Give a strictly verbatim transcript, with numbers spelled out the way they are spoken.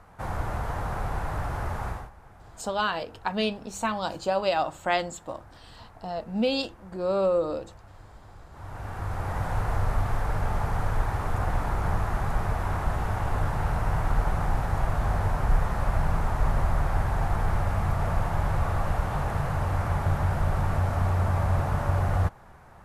to like. I mean, you sound like Joey out of Friends, but uh, meat good.